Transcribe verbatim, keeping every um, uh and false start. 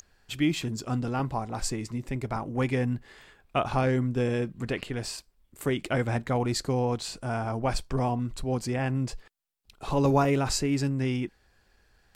contributions under Lampard last season. You think about Wigan at home, the ridiculous freak overhead goal he scored, uh, West Brom towards the end, Hull away last season, the